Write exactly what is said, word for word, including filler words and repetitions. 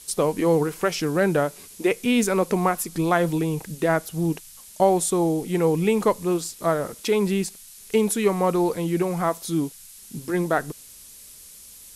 stuff, your refresh your render, there is an automatic live link that would also, you know, link up those uh, changes into your model, and you don't have to bring back